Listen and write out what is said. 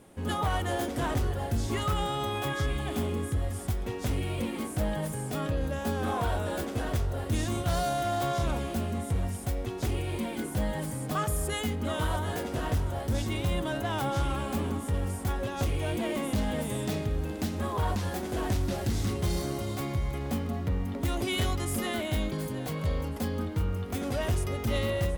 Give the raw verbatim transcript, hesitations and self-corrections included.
No other God but you. Jesus, Jesus, my love. No other God but you. Jesus, Jesus, my Savior. No other God but you. Redeemer, Lord. Jesus, I love your name. No other God but you. You heal the sick. You rest the dead.